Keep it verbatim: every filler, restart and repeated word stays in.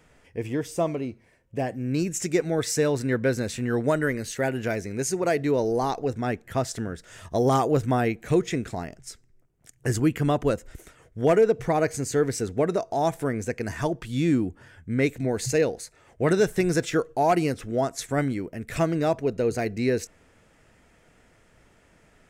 If you're somebody that needs to get more sales in your business and you're wondering and strategizing, this is what I do a lot with my customers, a lot with my coaching clients, is we come up with, what are the products and services? What are the offerings that can help you make more sales? What are the things that your audience wants from you? And coming up with those ideas.